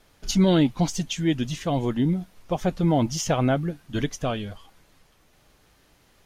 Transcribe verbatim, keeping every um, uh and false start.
Le bâtiment est constitué de différents volumes, parfaitement discernables de l'extérieur.